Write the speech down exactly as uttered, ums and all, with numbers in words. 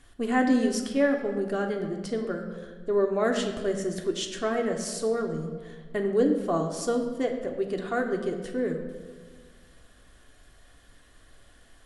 We had to use care when we got into the timber. There were marshy places which tried us sorely, and windfalls so thick that we could hardly get through.